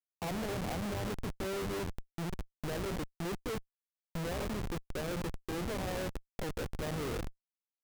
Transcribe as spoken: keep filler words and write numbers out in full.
anderen Annahmen zufolge die Quelle des Flusses nördlich des Berges Oberhalb auf etwa Höhe.